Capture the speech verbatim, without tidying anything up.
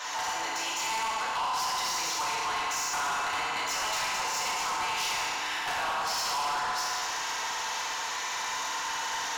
the detail, but also just these wavelengths. Um, and, and so that translates to information about the stars.